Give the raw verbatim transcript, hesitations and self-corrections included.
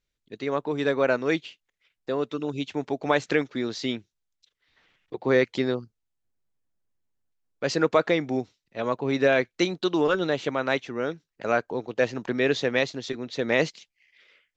Eu tenho uma corrida agora à noite, então eu tô num ritmo um pouco mais tranquilo, sim. Vou correr aqui no. Vai ser no Pacaembu. É uma corrida que tem todo ano, né? Chama Night Run. Ela acontece no primeiro semestre, no segundo semestre.